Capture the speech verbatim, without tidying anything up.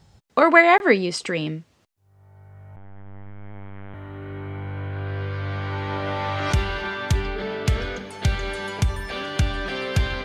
or wherever you stream.